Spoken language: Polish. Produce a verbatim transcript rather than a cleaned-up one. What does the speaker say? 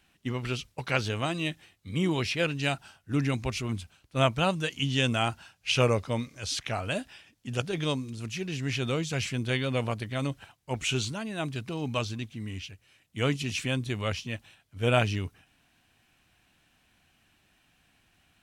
i poprzez okazywanie miłosierdzia ludziom potrzebującym. To naprawdę idzie na szeroką skalę i dlatego zwróciliśmy się do Ojca Świętego, do Watykanu o przyznanie nam tytułu Bazyliki Mniejszej. I Ojciec Święty właśnie wyraził